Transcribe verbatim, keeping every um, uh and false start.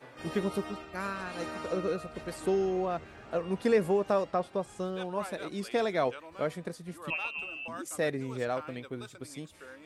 o que aconteceu com os caras, essa outra pessoa, no que levou tal, tal situação. Nossa, isso que é legal. Eu acho interessante de filme e séries em geral também, coisas tipo assim.